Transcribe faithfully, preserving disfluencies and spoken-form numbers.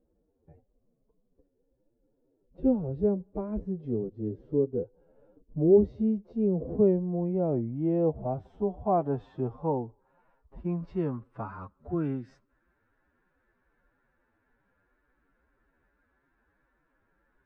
就好像八十九节说的，摩西进会幕要与耶和华说话的时候，听见法柜